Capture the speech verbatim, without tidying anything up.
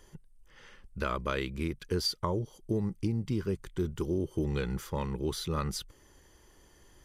Dabei geht es auch um indirekte Drohungen von Russlands